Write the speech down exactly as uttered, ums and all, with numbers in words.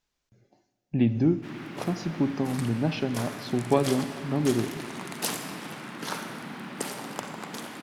Les deux principaux temples de Nashana sont voisins l'un de l'autre.